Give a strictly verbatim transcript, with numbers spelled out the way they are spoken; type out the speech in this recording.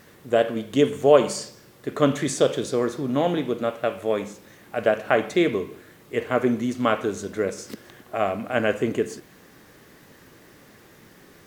that we give voice to countries such as ours who normally would not have voice at that high table in having these matters addressed. Um, and I think it's